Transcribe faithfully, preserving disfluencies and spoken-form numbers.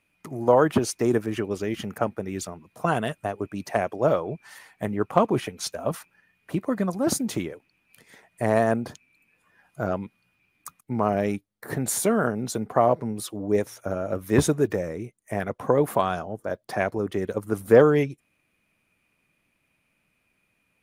largest data visualization companies on the planet, that would be Tableau, and you're publishing stuff, people are going to listen to you. And um, my concerns and problems with uh, a viz of the day and a profile that Tableau did of the very